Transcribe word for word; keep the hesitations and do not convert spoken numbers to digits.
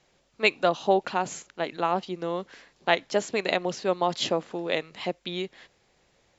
make the whole class like laugh you know like just make the atmosphere more cheerful and happy